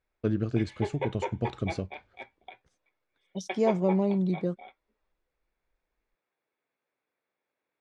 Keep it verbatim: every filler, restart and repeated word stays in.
La liberté d'expression quand on se comporte comme ça. Est-ce qu'il y a vraiment une liberté